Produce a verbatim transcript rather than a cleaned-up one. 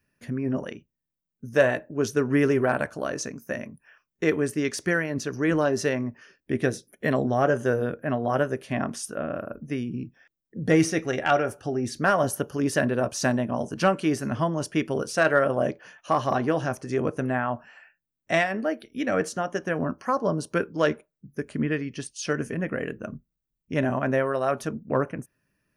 communally that was the really radicalizing thing. It was the experience of realizing, because in a lot of the in a lot of the camps, uh, the basically out of police malice, the police ended up sending all the junkies and the homeless people, et cetera, like, haha, you'll have to deal with them now. And like, you know, it's not that there weren't problems, but like the community just sort of integrated them, you know, and they were allowed to work and